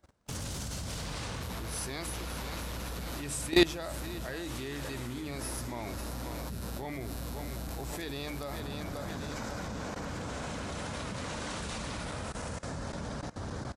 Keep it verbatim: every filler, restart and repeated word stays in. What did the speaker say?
licença, e seja a erguer de minhas mãos, como, como oferenda, oferenda, oferenda.